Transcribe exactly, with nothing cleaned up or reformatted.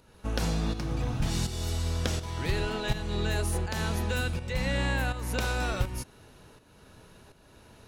Relentless as the desert.